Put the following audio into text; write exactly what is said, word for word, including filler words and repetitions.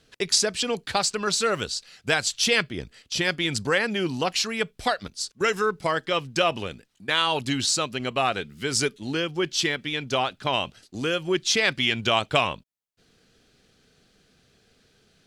exceptional customer service. That's Champion. Champion's brand new luxury apartments. River Park of Dublin. Now do something about it. Visit live with champion dot com. live with champion dot com.